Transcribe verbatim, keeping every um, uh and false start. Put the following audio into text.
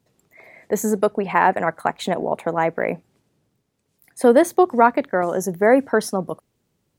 This is a book we have in our collection at Walter Library. So this book, Rocket Girl, is a very personal book.